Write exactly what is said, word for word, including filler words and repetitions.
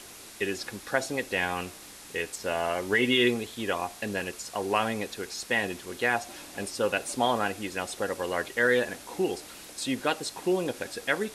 it is compressing it down, it's uh, radiating the heat off, and then it's allowing it to expand into a gas, and so that small amount of heat is now spread over a large area and it cools. So you've got this cooling effect. So every